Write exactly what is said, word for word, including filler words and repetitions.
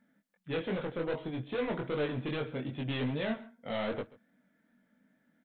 Я сегодня хотел бы обсудить тему, которая интересна и тебе, и мне. Это